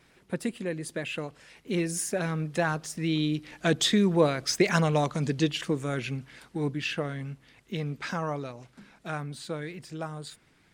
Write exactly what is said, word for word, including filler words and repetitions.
Particularly special is um, that the uh, two works, the analog and the digital version, will be shown in parallel. Um, so it allows